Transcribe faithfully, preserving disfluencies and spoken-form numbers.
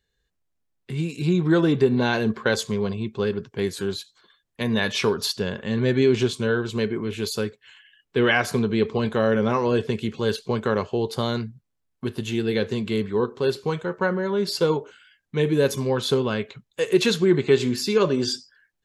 he he really did not impress me when he played with the Pacers in that short stint. And maybe it was just nerves. Maybe it was just like they were asking him to be a point guard. And I don't really think he plays point guard a whole ton with the G League. I think Gabe York plays point guard primarily. So maybe that's more so like – it's just weird because you see all these